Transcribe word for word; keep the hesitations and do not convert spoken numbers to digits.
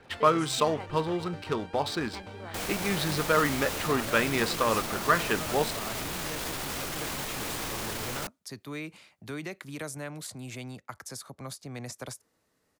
expose, solve puzzles and kill bosses. It uses a very Metroidvania style of progression, whilst cituji, dojde k výraznému snížení akceschopnosti ministerstva.